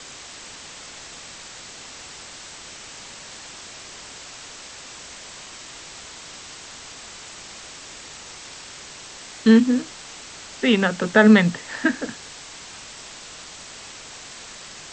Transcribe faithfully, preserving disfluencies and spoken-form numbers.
Ujú. Sí, no, totalmente.